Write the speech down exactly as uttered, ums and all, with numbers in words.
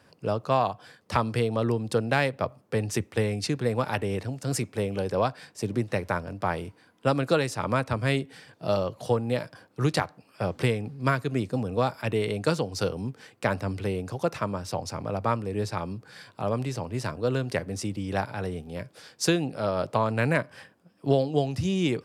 แล้วก็ทำเพลงมารวมจนได้แบบเป็นสิบเพลงชื่อเพลงว่า A Day ทั้งทั้งสิบเพลงเลยแต่ว่าศิลปินแตกต่างกันไปแล้วมันก็เลยสามารถทำให้คนเนี่ยรู้จักเพลงมากขึ้นไปอีกก็เหมือนว่า A Day เองก็ส่งเสริมการทำเพลงเขาก็ทำมา สองสาม อัลบั้มเลยด้วยซ้ำอัลบั้มที่สองที่สามก็เริ่มแจกเป็นซีดีละอะไรอย่างเงี้ยซึ่งตอนนั้นน่ะวงวงที่